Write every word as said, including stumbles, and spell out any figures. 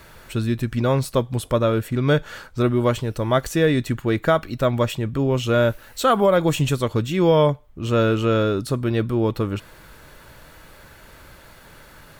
przez YouTube i non-stop mu spadały filmy, zrobił właśnie tą akcję YouTube Wake Up i tam właśnie było, że trzeba było nagłośnić, o co chodziło, że, że co by nie było, to wiesz,